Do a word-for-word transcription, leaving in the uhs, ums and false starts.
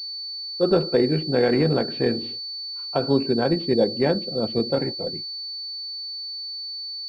Tots els països negarien l'accés als funcionaris iraquians en el seu territori.